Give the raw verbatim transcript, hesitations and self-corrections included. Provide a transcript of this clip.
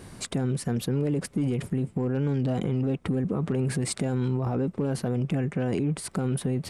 System Samsung Galaxy Z flip four run on the Android twelve operating system. Huawei पूरा seventy Ultra. It comes with